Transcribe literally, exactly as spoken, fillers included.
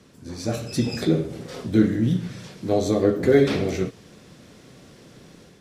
des articles de lui dans un recueil dont je